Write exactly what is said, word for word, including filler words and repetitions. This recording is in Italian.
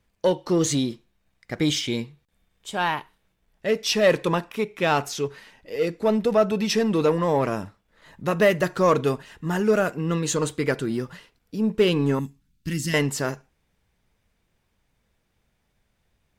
O così, capisci? Cioè... Eh certo, ma che cazzo, è quanto vado dicendo da un'ora. Vabbè, d'accordo, ma allora non mi sono spiegato io. Impegno, presenza...